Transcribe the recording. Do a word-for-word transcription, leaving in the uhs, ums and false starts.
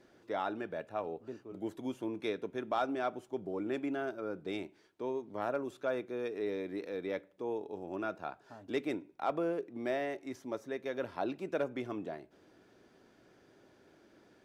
हाल में बैठा हो गुफ्तगू सुन के, तो फिर बाद में आप उसको बोलने भी ना दें, तो बहरहाल उसका एक रिएक्ट तो होना था। हाँ, लेकिन अब मैं इस मसले के अगर हल की तरफ भी हम जाएं,